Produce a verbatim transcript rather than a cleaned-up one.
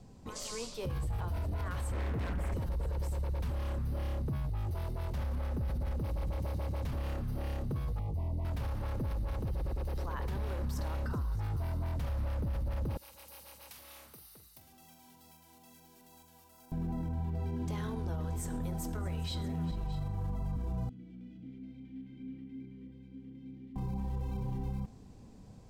Three gigs of massive house covers. platinum loops dot com. Download some inspiration.